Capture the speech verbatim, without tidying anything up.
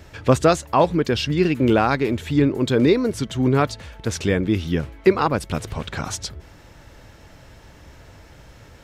Was das auch mit der schwierigen Lage in vielen Unternehmen zu tun hat, das klären wir hier im Arbeitsplatz-Podcast.